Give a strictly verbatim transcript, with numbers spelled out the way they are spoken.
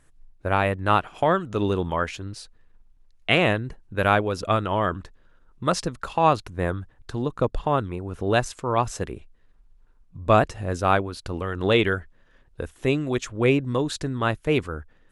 that I had not harmed the little Martians, and that I was unarmed, must have caused them to look upon me with less ferocity. But, as I was to learn later, the thing which weighed most in my favor